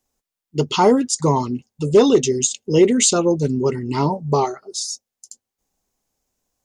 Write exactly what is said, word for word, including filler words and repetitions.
The pirates gone, the villagers later settled in what are now Barras.